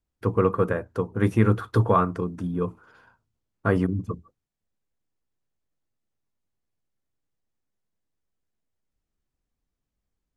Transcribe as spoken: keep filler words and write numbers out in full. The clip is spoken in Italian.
tutto quello che ho detto. Ritiro tutto quanto, oddio. Aiuto.